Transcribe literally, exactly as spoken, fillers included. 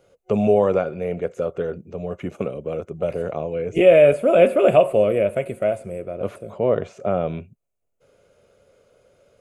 the more that name gets out there, the more people know about it, the better always. Yeah, it's really it's really helpful. Yeah, thank you for asking me about it. Of too. course. Um,